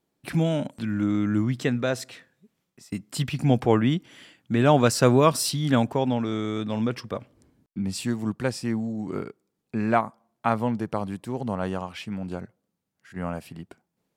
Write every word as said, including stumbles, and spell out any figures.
Le, le week-end basque, c'est typiquement pour lui. Mais là, on va savoir s'il est encore dans le, dans le match ou pas. Messieurs, vous le placez où euh, là, avant le départ du Tour, dans la hiérarchie mondiale, Julien Alaphilippe?